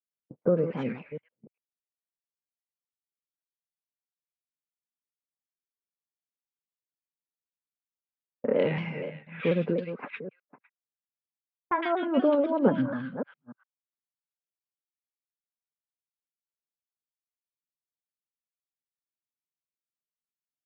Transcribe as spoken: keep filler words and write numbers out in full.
どれタイプ？哎，说的对，大家没有多多冷啊。